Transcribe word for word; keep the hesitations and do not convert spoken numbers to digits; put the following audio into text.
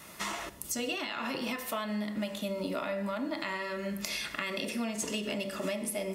So yeah, I hope you have fun making your own one, um, and if you wanted to leave any comments, then